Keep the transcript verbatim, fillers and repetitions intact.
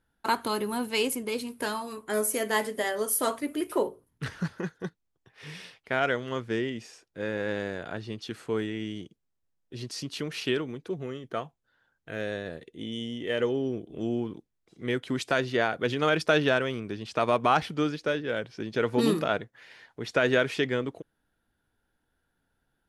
laboratório uma vez e desde então a ansiedade dela só triplicou. Cara, uma vez é, a gente foi. A gente sentiu um cheiro muito ruim e tal. É, e era o, o- meio que o estagiário. A gente não era estagiário ainda, a gente estava abaixo dos estagiários, a gente era Hum, voluntário. O estagiário chegando com